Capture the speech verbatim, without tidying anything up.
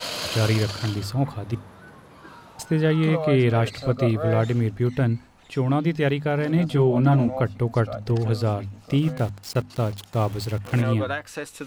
ਜਾਰੀ ਰੱਖਣ ਦੀ ਸਹੁੰ ਖਾਧੀ। ਦੱਸਦੇ ਜਾਈਏ ਕਿ ਰਾਸ਼ਟਰਪਤੀ ਵਲਾਡੀਮੀਰ ਪੁਟਿਨ ਚੋਣਾਂ ਦੀ ਤਿਆਰੀ ਕਰ ਰਹੇ ਨੇ ਜੋ ਉਹਨਾਂ ਨੂੰ ਘੱਟੋ ਘੱਟ ਦੋ ਹਜ਼ਾਰ ਤੀਹ ਤੱਕ ਸੱਤਾ 'ਚ ਕਾਬਜ਼ ਰੱਖਣਗੀਆਂ।